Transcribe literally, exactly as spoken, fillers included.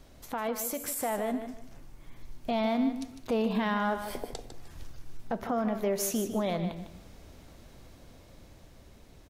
five, six, seven, and they have a pawn of their seat win.